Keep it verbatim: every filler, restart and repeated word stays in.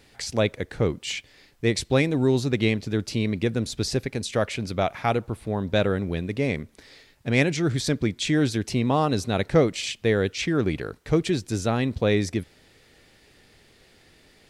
like a coach. They explain the rules of the game to their team and give them specific instructions about how to perform better and win the game. A manager who simply cheers their team on is not a coach. They are a cheerleader. Coaches design plays, give